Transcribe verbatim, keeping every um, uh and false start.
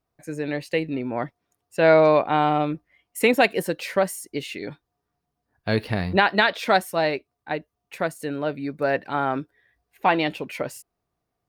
taxes in their state anymore. So, um, seems like it's a trust issue. Okay. Not not trust like I trust and love you, but um, financial trust.